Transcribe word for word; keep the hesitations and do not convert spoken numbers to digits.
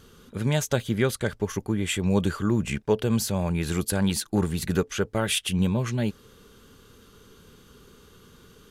W miastach i wioskach poszukuje się młodych ludzi, potem są oni zrzucani z urwisk do przepaści, nie można ich